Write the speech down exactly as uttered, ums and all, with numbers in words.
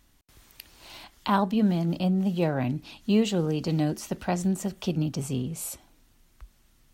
Albumin in the urine usually denotes the presence of kidney disease.